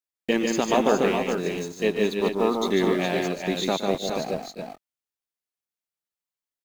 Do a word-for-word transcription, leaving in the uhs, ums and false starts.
In some other dances, it is referred to as the shuffle step.